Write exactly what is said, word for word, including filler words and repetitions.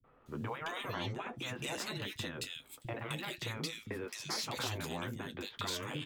The Deutsch word is an adjective. An adjective is a special kind of word that describes